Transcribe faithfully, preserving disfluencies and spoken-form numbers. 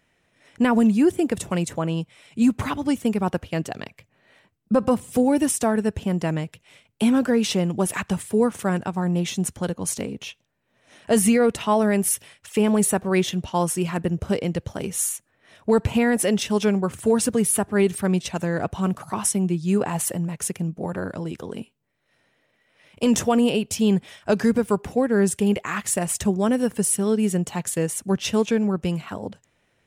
Now, when you think of twenty twenty, you probably think about the pandemic. But before the start of the pandemic, immigration was at the forefront of our nation's political stage. A zero-tolerance family separation policy had been put into place, where parents and children were forcibly separated from each other upon crossing the U S and Mexican border illegally. In twenty eighteen, a group of reporters gained access to one of the facilities in Texas where children were being held.